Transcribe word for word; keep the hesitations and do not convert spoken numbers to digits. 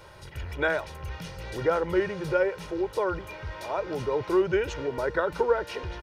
Now, we got a meeting today at four thirty. All right, we'll go through this. We'll make our corrections.